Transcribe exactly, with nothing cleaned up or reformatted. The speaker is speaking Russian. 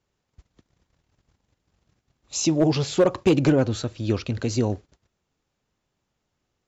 всего уже сорок пять градусов ешкин козел